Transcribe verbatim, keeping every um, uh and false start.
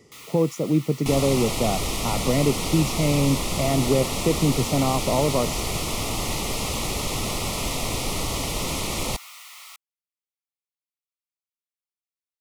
quotes that we put together with uh, uh, branded keychains and with fifteen percent off all of our...